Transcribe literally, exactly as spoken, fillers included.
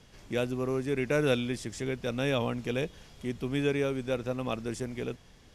याचबरोबर जे रिटायर झालेले शिक्षक आहेत त्यांनाही आवाहन केलं आहे की तुम्ही जर या विद्यार्थ्यांना मार्गदर्शन केलं